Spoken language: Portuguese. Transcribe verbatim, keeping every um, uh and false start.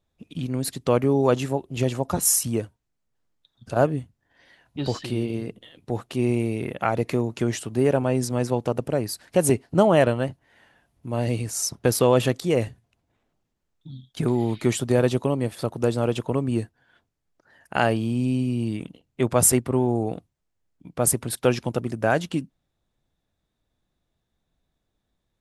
ir num escritório advo- de advocacia, sabe? Eu sei. Porque, porque a área que eu, que eu estudei era mais, mais voltada para isso. Quer dizer, não era, né? Mas o pessoal acha que é. Que eu, que eu estudei área de economia, fiz faculdade na área de economia. Aí eu passei pro, passei pro escritório de contabilidade, que